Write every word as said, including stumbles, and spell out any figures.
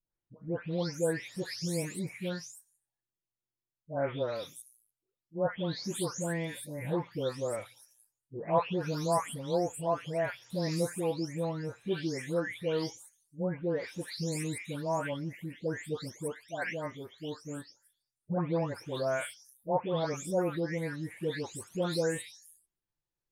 this Wednesday, six p m Eastern, as a wrestling super fan and host of uh, the Autism Rocks and Roll podcast. Sam Mitchell will be joining us. Should be a great show. Wednesday at six p m Eastern, live on YouTube, Facebook, and Twitch at Gonzo Sports Room. Come join us for that. Also have another big interview scheduled for Sunday